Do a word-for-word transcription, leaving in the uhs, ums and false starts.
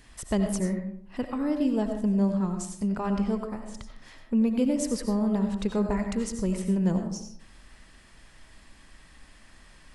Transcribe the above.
Spencer had already left the mill house and gone to Hillcrest when McGinnis was well enough to go back to his place in the mills.